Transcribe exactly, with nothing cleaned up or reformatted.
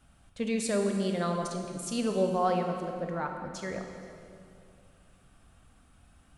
To do so would need an almost inconceivable volume of liquid rock material.